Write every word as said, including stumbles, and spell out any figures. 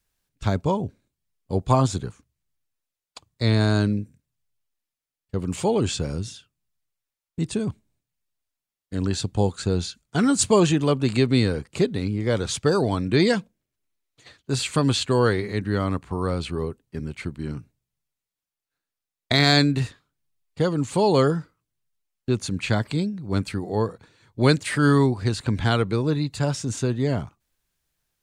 type O, O positive. And Kevin Fuller says, me too. And Lisa Polk says, I don't suppose you'd love to give me a kidney. You got a spare one, do you? This is from a story Adriana Perez wrote in the Tribune. And Kevin Fuller did some checking, went through or went through his compatibility test and said, yeah,